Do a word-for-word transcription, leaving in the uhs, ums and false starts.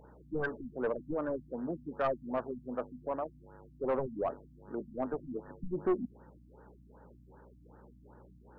Tienen celebraciones, con música, con más de ochocientas personas, pero da igual. Lo importante es el espíritu